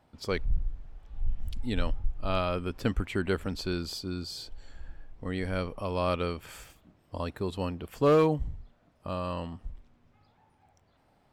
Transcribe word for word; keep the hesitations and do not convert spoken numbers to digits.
It's like, you know, uh, the temperature differences is where you have a lot of molecules wanting to flow. Um,